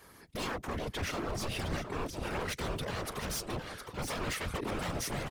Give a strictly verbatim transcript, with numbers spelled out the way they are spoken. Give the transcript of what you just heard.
Geopolitische Unsicherheiten, hohe Standortkosten und seine schwache Bilanz